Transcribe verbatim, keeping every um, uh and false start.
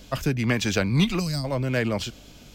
achter. Die mensen zijn niet loyaal aan de Nederlandse